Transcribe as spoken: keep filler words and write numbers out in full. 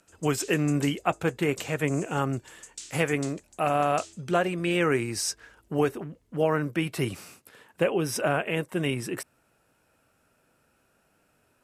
was in the upper deck having um, having uh, Bloody Marys with Warren Beatty. That was uh, Anthony's.